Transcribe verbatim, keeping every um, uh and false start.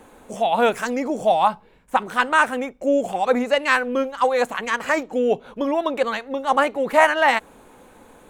ขอเหอะครั้งนี้กูขอสำคัญมากครั้งนี้กูขอไปพรีเซนต์งานมึงเอาเอกสารงานให้กูมึงรู้ว่ามึงเก็บตรงไหนมึงเอามาให้กูแค่นั้นแหละ